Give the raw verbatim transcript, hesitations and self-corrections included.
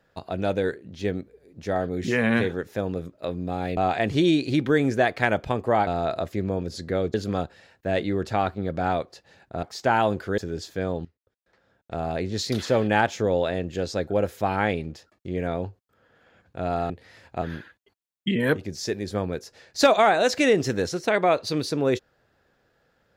another Jim Jarmusch yeah. favorite film of, of mine. Uh, and he he brings that kind of punk rock uh, a few moments ago, charisma that you were talking about, uh, style and charisma to this film. Uh, he just seems so natural and just like, what a find, you know? Uh, um, yeah, you could sit in these moments. So, all right, let's get into this. Let's talk about some assimilation.